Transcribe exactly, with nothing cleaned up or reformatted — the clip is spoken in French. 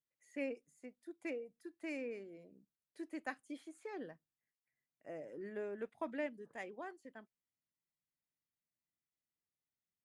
C'est c'est tout est tout est tout est artificiel. Heu, le le problème de Taïwan, c'est un